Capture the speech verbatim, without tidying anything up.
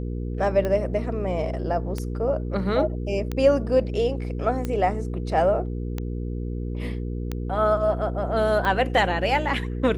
A ver, de- déjame, la busco. Ujú. Eh, Feel Good inc, no sé si la has escuchado. Oh, oh, oh, oh, a ver, tararéala.